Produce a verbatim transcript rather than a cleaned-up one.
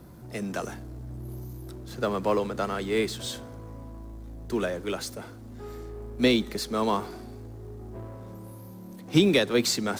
endale. Seda me palume täna, Jeesus, tule ja külasta meid, kes me oma hinged võiksime